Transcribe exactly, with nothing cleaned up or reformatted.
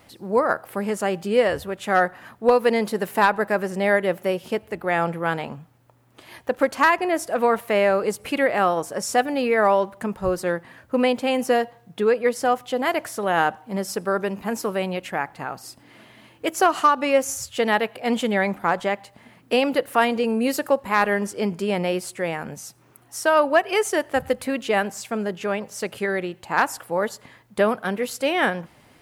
work, for his ideas, which are woven into the fabric of his narrative, they hit the ground running. The protagonist of Orfeo is Peter Ells, a seventy-year-old composer who maintains a do-it-yourself genetics lab in his suburban Pennsylvania tract house. It's a hobbyist genetic engineering project aimed at finding musical patterns in D N A strands. So what is it that the two gents from the Joint Security Task Force don't understand?